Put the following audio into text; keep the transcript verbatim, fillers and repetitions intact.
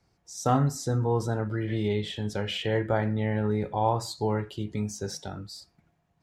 Some symbols and abbreviations are shared by nearly all score-keeping systems.